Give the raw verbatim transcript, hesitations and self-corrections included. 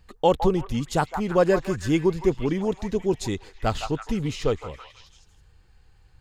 অর্থনীতি চাকরির বাজারকে যে গতিতে পরিবর্তিত করছে তা সত্যিই বিস্ময়কর।